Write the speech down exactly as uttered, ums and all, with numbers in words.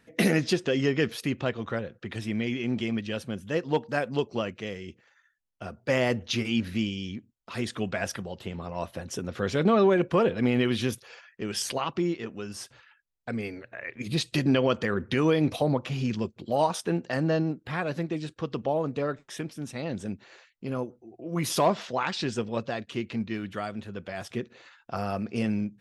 And it's just, a, you give Steve Pikiell credit because he made in-game adjustments. They look, that looked like a, a bad J V high school basketball team on offense in the first. There's no other way to put it. I mean, it was just, it was sloppy. It was, I mean, you just didn't know what they were doing. Paul Mulcahy looked lost. And, and then, Pat, I think they just put the ball in Derek Simpson's hands. And, you know, we saw flashes of what that kid can do driving to the basket um, in